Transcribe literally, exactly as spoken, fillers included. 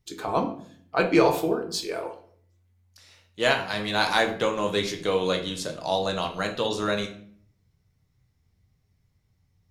to come, I'd be all for it in Seattle. Yeah, I mean, I, I don't know if they should go, like you said, all in on rentals or anything.